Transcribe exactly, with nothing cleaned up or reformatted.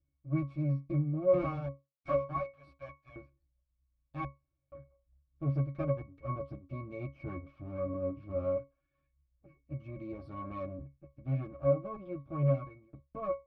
which is immoral from my perspective, it was a kind of a, almost a denatured form of uh, Judaism and vision. Although you point out in your book